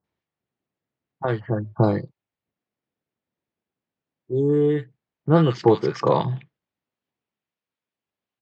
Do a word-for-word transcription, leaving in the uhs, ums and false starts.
はいはいはい。ええ、何のスポーツですか？